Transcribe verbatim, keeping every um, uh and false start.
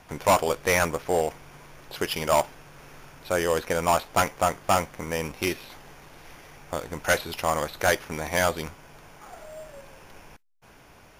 and throttle it down before switching it off. So you always get a nice thunk, thunk, thunk, and then hiss, like the compressor's trying to escape from the housing.